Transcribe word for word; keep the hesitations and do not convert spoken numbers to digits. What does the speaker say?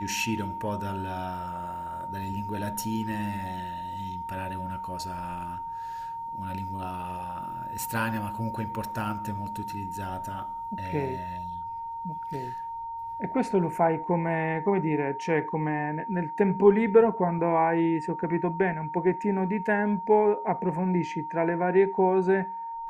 di uscire un po' dal- dalle lingue latine e imparare una cosa, una lingua estranea, ma comunque importante, molto utilizzata. Ok, E- ok. E questo lo fai come, come dire, cioè come ne- nel tempo libero, quando hai, se ho capito bene, un pochettino di tempo, approfondisci tra le varie cose